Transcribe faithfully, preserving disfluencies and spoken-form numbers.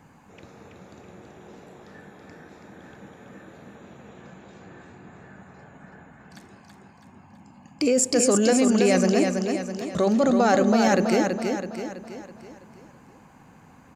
Taste சொல்லவே முடியாதுங்க, ரொம்ப ரொம்ப அருமையா இருக்கு.